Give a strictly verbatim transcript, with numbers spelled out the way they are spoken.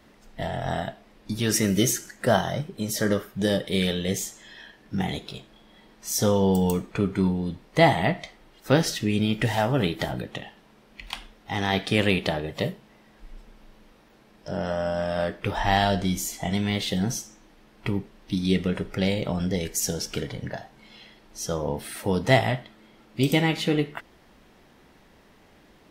uh, using this guy instead of the A L S mannequin. So to do that, first we need to have a retargeter, an I K retargeter. Uh, to have these animations to be able to play on the exoskeleton guy. So for that we can actually